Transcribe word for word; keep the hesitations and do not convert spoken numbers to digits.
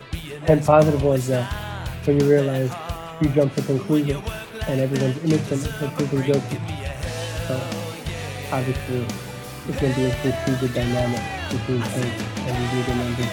and positive ones that when you realize you jump to conclusion and everyone's innocent and proven guilty. So obviously it's going to be a full dynamic between Pink and the members.